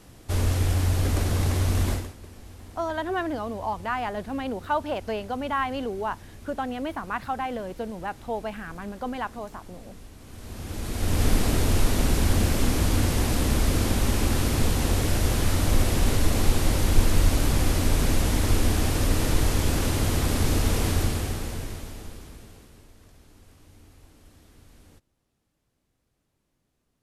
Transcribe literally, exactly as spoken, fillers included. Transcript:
เออแล้วทำไมมันถึงเอาหนูออกได้อะแล้วทำไมหนูเข้าเพจตัวเองก็ไม่ได้ไม่รู้อะคือตอนนี้ไม่สามารถเข้าได้เลยจนหนูแบบโทรไปหามันมันก็ไม่รับโทรศัพท์หนู